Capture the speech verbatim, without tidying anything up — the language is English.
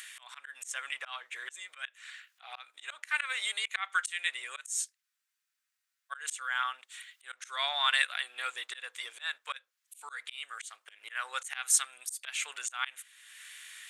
one hundred seventy dollars jersey, but, um, you know, kind of a unique opportunity. Let's artists around, you know, draw on it. I know they did at the event, but for a game or something, you know, let's have some special design